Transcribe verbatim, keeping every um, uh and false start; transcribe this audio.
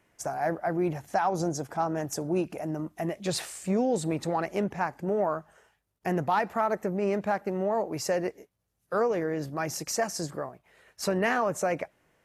I, I read thousands of comments a week, and the, and it just fuels me to want to impact more. And the byproduct of me impacting more, what we said earlier, is my success is growing. So now it's like